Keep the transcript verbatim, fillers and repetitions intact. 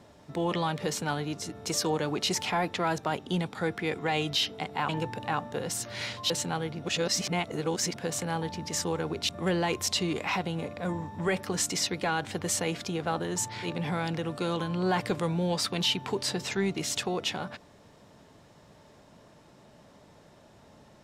borderline personality disorder, which is characterised by inappropriate rage and anger outbursts. Personality personality disorder, which relates to having a, a reckless disregard for the safety of others, even her own little girl, and lack of remorse when she puts her through this torture.